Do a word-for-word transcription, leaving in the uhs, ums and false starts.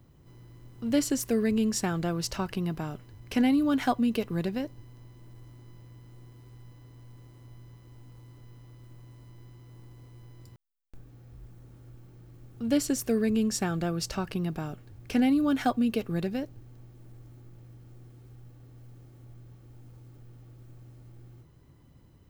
This is the ringing sound I was talking about. Can anyone help me get rid of it? This is the ringing sound I was talking about. Can anyone help me get rid of it?